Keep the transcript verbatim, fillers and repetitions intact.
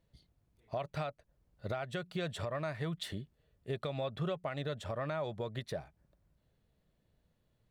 ଅର୍ଥାତ୍ ରାଜକୀୟ ଝରଣା ହେଉଛି ଏକ ମଧୁର ପାଣିର ଝରଣା ଓ ବଗିଚା ।